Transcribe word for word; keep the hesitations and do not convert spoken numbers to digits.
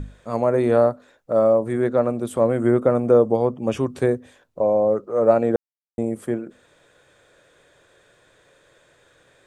हमारे यहाँ अ, विवेकानंद, स्वामी विवेकानंद बहुत मशहूर थे। और रानी रानी फिर